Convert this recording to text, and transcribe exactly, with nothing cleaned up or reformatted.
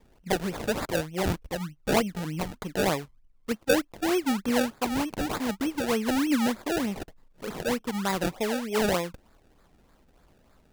but his sister yanked and begged him not to go. "It's so crazy being someone else's big alone in the forest, forsaken by the whole world."